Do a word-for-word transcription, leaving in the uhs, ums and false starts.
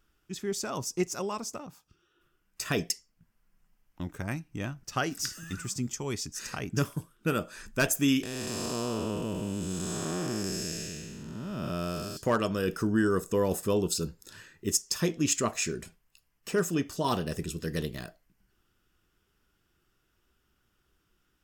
Use for yourselves. It's a lot of stuff. Tight. Okay, yeah. Tight. Interesting choice. It's tight. No, no, no. That's the uh, part on the career of Thorolf Guldafsson. It's tightly structured. Carefully plotted, I think is what they're getting at.